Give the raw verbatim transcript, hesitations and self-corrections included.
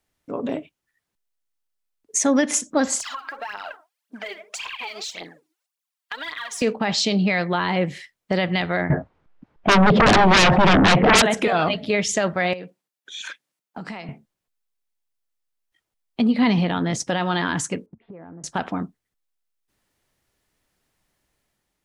all day. So let's let's talk about the tension. I'm going to ask you a question here live that I've never. And we can't over if you don't like it. Let's go. Like you're so brave. Okay. And you kind of hit on this, but I want to ask it here on this platform.